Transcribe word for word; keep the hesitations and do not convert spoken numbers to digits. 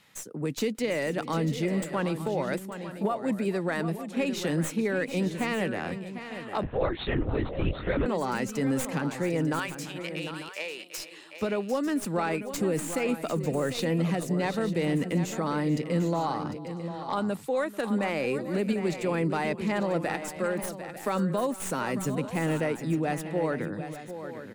which it did on June twenty-fourth, what would be the ramifications here in Canada? Abortion was decriminalized in this country in nineteen eighty-eight, but a woman's right to a safe abortion has never been enshrined in law. On the fourth of May, Libby was joined by a panel of experts from both sides of the Canada U S border.